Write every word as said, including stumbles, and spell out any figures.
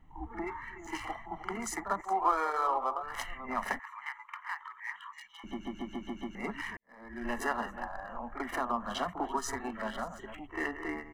couper, c'est pour couper, c'est pas pour... Euh, on va voir. Mais en fait, il y avait tout un commerce aussi qui, qui, qui, qui, qui, qui, qui, qui, qui, qui, qui, qui, le laser, eh ben, on peut le faire dans le vagin pour resserrer le vagin. C'est une,